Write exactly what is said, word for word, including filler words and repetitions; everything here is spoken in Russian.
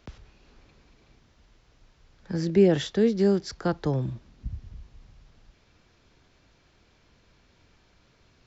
сбер что сделать с котом